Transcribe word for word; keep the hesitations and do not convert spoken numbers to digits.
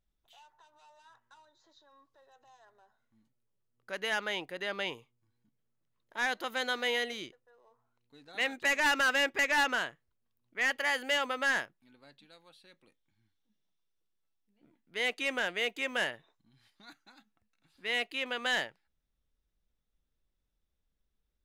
Ela tava lá onde vocês tinham pegado a arma. Cadê a mãe? Cadê a mãe? Ah, eu tô vendo a mãe ali. Cuidado. Vem me pegar, mãe. Vem me pegar, mãe. Vem atrás meu, mamãe. Ele vai tirar você, Play. Vem aqui, mãe. Vem aqui, mãe. Vem aqui, mamãe.